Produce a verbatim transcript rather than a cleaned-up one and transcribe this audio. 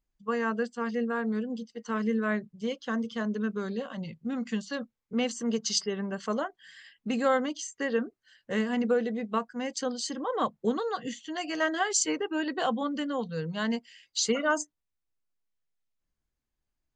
bayağıdır tahlil vermiyorum, git bir tahlil ver diye kendi kendime böyle hani mümkünse mevsim geçişlerinde falan bir görmek isterim. Ee, hani böyle bir bakmaya çalışırım ama onunla üstüne gelen her şeyde böyle bir abondene oluyorum. Yani şehir